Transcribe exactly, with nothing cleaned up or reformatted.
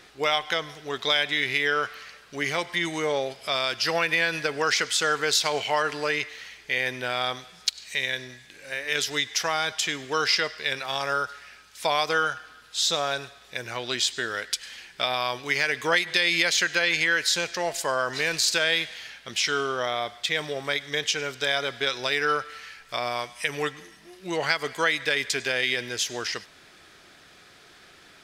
Welcome. We're glad you're here. We hope you will uh, join in the worship service wholeheartedly, and um, and as we try to worship and honor Father, Son, and Holy Spirit. Uh, we had a great day yesterday here at Central for our Men's Day. I'm sure uh, Tim will make mention of that a bit later, uh, and we're, we'll have a great day today in this worship.